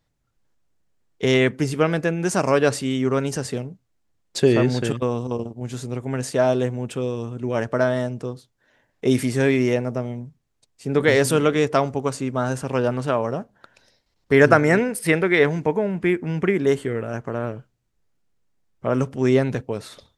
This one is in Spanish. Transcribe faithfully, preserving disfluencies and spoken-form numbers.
Eh, principalmente en desarrollo así y urbanización. O sea, Sí, muchos, sí. muchos centros comerciales, muchos lugares para eventos, edificios de vivienda también. Siento que eso es Ujú, lo que está un poco así más desarrollándose ahora. Pero ujú. también siento que es un poco un, pri- un privilegio, ¿verdad? Es para, para los pudientes, pues.